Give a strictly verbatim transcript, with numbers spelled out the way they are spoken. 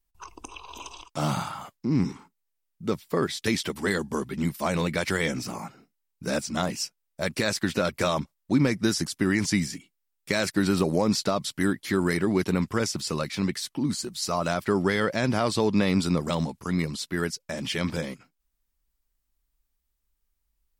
Ah, mmm. The first taste of rare bourbon you finally got your hands on. That's nice. At Caskers dot com, we make this experience easy. Caskers is a one-stop spirit curator with an impressive selection of exclusive, sought-after, rare, and household names in the realm of premium spirits and champagne.